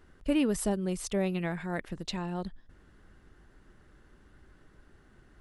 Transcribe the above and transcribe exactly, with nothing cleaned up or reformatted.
Pity was suddenly stirring in her heart for the child.